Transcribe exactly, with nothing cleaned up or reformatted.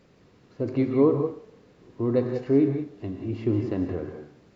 Circuit Road Rodyk Street and Yishun Central